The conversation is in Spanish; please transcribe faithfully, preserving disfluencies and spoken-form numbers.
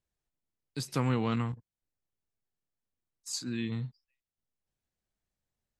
Está muy bueno. Sí.